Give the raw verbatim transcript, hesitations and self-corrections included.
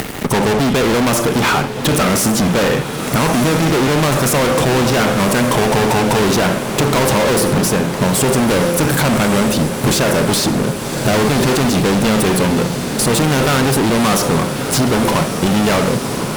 狗狗币被 Elon Musk 一喊就涨了十几倍，然后比特币被 Elon Musk 稍微抠一下，然后这样抠抠抠抠一下，就高潮二十 percent 哦。说真的，这个看盘软体不下载不行的。来，我给你推荐几个一定要追踪的。首先呢，当然就是 Elon Musk 嘛，基本款一定要的。